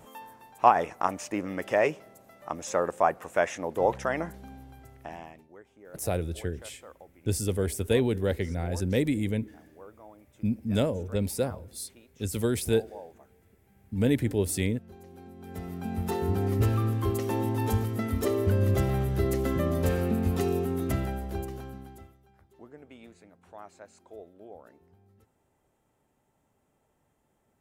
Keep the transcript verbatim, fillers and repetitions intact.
Hi, I'm Stephen McKay. I'm a certified professional dog trainer, and we're here outside of the church. This is a verse that they would recognize and maybe even n- know themselves. It's a verse that many people have seen. We're going to be using a process called luring.